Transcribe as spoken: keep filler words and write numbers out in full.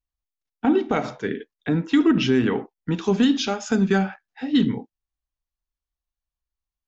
Aliparte, en tiu loĝejo mi troviĝas en via hejmo.